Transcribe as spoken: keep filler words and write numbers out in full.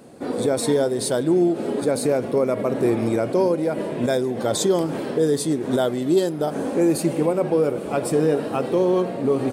ya sea de salud, ya sea toda la parte migratoria, la educación, es decir, la vivienda, es decir, que van a poder acceder a todos los